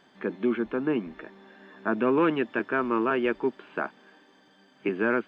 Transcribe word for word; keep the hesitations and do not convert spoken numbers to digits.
дуже тоненька, а долоня така мала, як у пса. І зараз